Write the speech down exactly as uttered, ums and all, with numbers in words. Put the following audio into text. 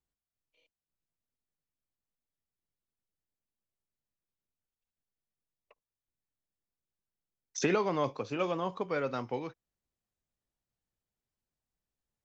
Sí lo conozco, sí lo conozco, pero tampoco